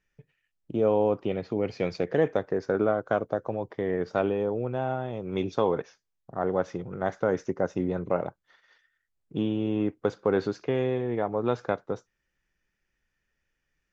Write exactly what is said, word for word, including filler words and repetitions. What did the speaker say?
Y o tiene su versión secreta, que esa es la carta como que sale una en mil sobres, algo así, una estadística así bien rara. Y pues por eso es que, digamos, las cartas